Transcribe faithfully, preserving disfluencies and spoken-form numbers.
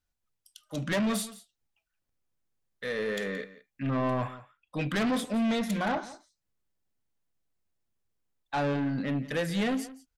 Cumplimos, eh, no, cumplimos un mes más al, en tres días